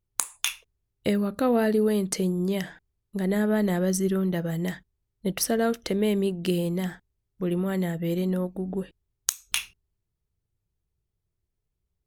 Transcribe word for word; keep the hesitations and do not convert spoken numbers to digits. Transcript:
Ewaka waaliwo ente nnya nga n'abaana abazirunda bana. Ne tusalawo tuteme emiggo ena buli mwana abeere n'ogugwe.